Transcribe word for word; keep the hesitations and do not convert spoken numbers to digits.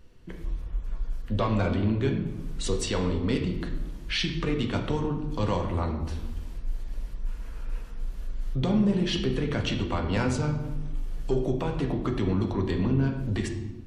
Doamna Lingen, soția unui medic, și predicatorul Rorland. Doamnele își petrec aici după amiaza, ocupate cu câte un lucru de mână de